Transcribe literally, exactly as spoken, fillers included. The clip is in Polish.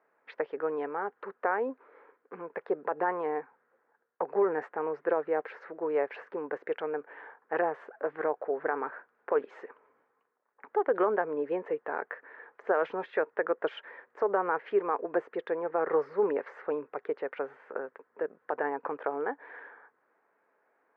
że takiego nie ma. Tutaj takie badanie ogólne stanu zdrowia przysługuje wszystkim ubezpieczonym raz w roku w ramach polisy. To wygląda mniej więcej tak, w zależności od tego też, co dana firma ubezpieczeniowa rozumie w swoim pakiecie przez te badania kontrolne.